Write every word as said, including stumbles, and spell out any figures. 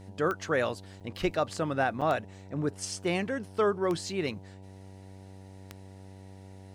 dirt trails and kick up some of that mud. And with standard third row seating,